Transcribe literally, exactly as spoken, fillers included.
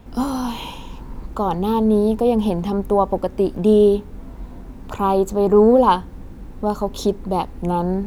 เอ้ยก่อนหน้านี้ก็ยังเห็นทำตัวปกติดีใครจะไปรู้ล่ะว่าเขาคิดแบบนั้น